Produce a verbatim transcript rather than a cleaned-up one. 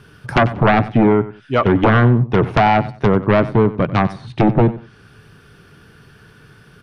cusp last year. Yep. They're young, they're fast, they're aggressive, but not stupid.